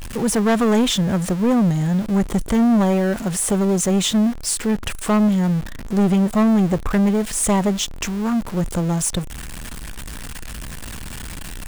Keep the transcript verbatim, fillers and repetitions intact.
It was a revelation of the real man, with the thin layer of civilization stripped from him, leaving only the primitive savage drunk with the lust of